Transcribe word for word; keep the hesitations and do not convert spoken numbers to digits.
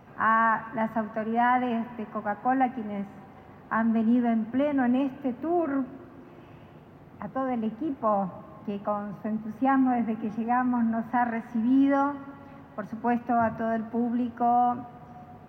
a las autoridades de Coca-Cola, quienes han venido en pleno en este tour, a todo el equipo que con su entusiasmo desde que llegamos nos ha recibido, por supuesto a todo el público